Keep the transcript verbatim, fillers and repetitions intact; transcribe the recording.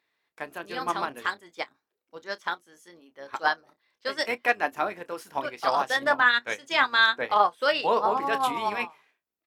肝脏就慢慢的。你用肠子讲，我觉得肠子是你的专门，就是哎，肝胆肠胃科都是同一个消化系统。哦，真的吗？是这样吗？对。哦，所以我我比较举例，因为